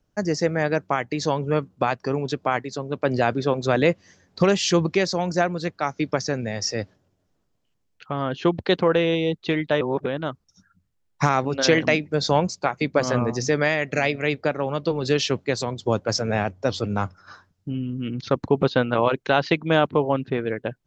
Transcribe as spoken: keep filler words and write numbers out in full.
जैसे मैं अगर पार्टी सॉन्ग्स में बात करूं, मुझे पार्टी सॉन्ग में पंजाबी सॉन्ग्स वाले थोड़े शुभ के सॉन्ग्स यार मुझे काफी पसंद है ऐसे। हाँ, शुभ के थोड़े चिल टाइप हो गए ना। हाँ, वो चिल न- टाइप में सॉन्ग्स काफी पसंद है। हाँ। जैसे मैं ड्राइव ड्राइव कर रहा हूँ ना, तो मुझे शुभ के सॉन्ग्स बहुत पसंद है यार, तब सुनना। हम्म हम्म, सबको पसंद है। और क्लासिक में आपका कौन फेवरेट है?